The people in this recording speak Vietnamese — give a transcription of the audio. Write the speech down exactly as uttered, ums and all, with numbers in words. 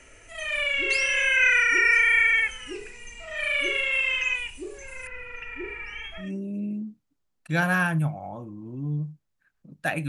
Gara nhỏ ở tại